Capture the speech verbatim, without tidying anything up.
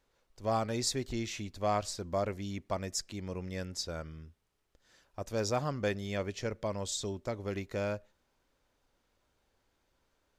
Tvá nejsvětější tvář se barví panickým ruměncem. A tvé zahambení a vyčerpanost jsou tak veliké,